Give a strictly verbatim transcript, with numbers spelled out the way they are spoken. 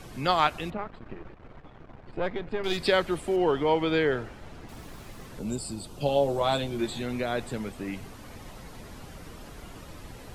not intoxicated. Second Timothy chapter four, go over there. And this is Paul writing to this young guy, Timothy.